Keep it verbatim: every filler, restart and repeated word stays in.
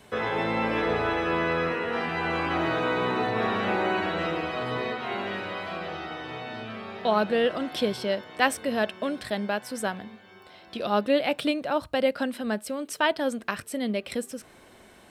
Orgel und Kirche, das gehört untrennbar zusammen. Die Orgel erklingt auch bei der Konfirmation zweitausendachtzehn in der Christus